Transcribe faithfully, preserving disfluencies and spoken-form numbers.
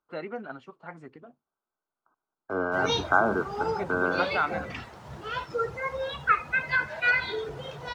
تقريبًا أنا شُفت حاجة زي كده. آآ مش عارف بس ممكن تكون حد عاملها.